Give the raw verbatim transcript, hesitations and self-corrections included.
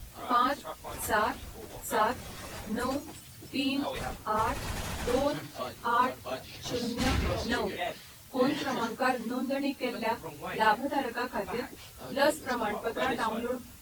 पाच सात सात नऊ तीन आठ दोन आठ शून्य नऊ फोन क्रमांकार नोंदणी केलेल्या लाभधारका खातीर लस प्रमाणपत्र डावनलोड